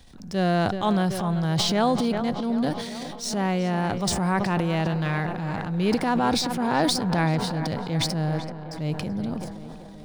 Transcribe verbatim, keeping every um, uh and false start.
De Anne van uh, Shell, die ik net noemde, zij uh, was voor haar carrière naar uh, Amerika waren ze verhuisd. En daar heeft ze de eerste twee kinderen, of